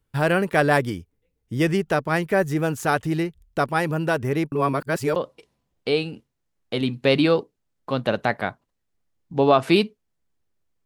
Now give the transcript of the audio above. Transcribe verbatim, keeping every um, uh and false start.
उदाहरणका लागि, यदि तपाईँका जीवनसाथीले तपाईँभन्दा धेरै información en El Imperio Contraataca. Boba Fett